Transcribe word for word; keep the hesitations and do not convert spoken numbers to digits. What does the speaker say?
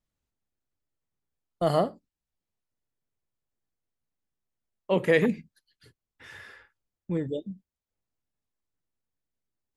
Ajá, ok, muy bien.